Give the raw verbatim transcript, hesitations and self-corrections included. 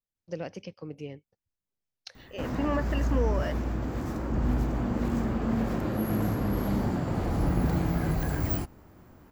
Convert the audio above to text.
دلوقتي ككوميديان؟ إيه، في ممثل اسمه